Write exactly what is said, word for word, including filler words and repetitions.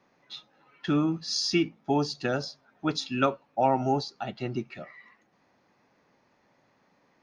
Two seat posters which look almost identical.